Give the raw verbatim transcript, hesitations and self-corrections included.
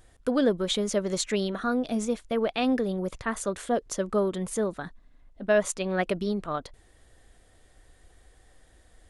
The willow bushes over the stream hung as if they were angling with tasselled floats of gold and silver, bursting like a bean pod.